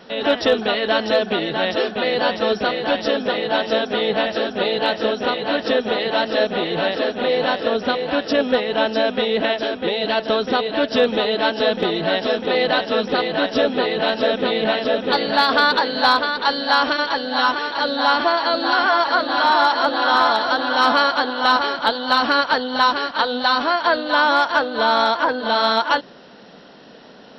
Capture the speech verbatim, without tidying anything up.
कुछ मेरा नबी है, मेरा तो सब कुछ मेरा नबी है, मेरा तो सब कुछ मेरा नबी है, मेरा तो सब कुछ मेरा नबी है, मेरा तो सब कुछ मेरा नबी है, मेरा तो सब कुछ मेरा नबी है। अल्लाह अल्लाह अल्लाह अल्लाह अल्लाह अल्लाह अल्लाह अल्लाह अल्लाह अल्लाह अल्लाह अल्लाह अल्लाह अल्लाह अल्लाह अल्लाह।